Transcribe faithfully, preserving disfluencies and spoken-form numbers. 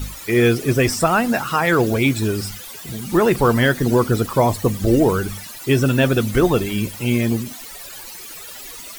is is a sign that higher wages, really for American workers across the board, is an inevitability. And